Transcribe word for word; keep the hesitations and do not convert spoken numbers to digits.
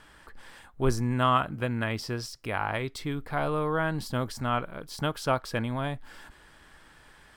was not the nicest guy to Kylo Ren. Snoke's not, Snoke sucks anyway.